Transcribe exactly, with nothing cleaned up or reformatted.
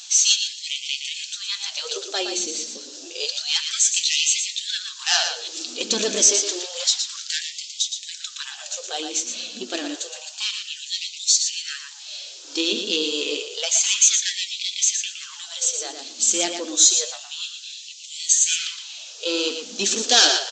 Sí, estudiantes de otros países, estudiantes que realicen estudios de doctorado. Esto representa un ingreso importante, por supuesto, para nuestro país y para nuestro ministerio, y una responsabilidad de eh, la excelencia académica que se reúne en la universidad sea conocida también y pueda ser eh, disfrutada.